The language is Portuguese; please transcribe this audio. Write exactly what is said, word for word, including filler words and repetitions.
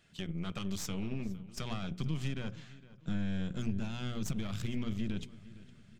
Que na tradução, sei lá, tudo vira é, andar, sabe? A rima vira tipo,